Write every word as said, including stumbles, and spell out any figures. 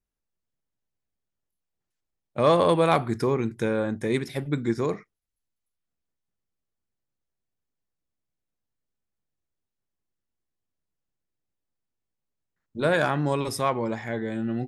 اه اه بلعب جيتار. انت انت ايه بتحب الجيتار؟ لا يا عم، ولا صعب ولا حاجة يعني. انا